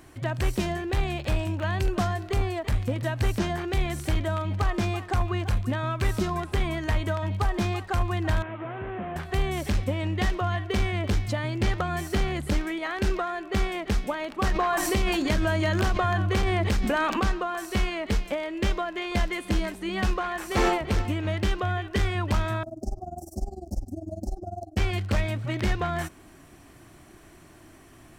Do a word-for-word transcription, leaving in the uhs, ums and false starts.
It a fi kill me, England body. It a fi kill me, sit down panic and we now refuse it. Lie down panic and we now run it. Indian body, Chinese body, Syrian body, white white body, yellow yellow body, black man body. Anybody at the same same body. Give me the body, one. Give me the body, crying for the body.